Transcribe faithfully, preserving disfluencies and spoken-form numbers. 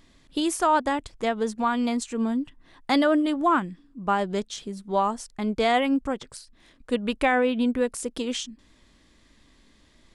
He saw that there was one instrument, and only one, by which his vast and daring projects could be carried into execution.